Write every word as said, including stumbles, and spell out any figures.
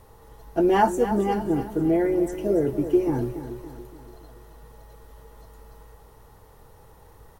A massive manhunt for Marion's killer began.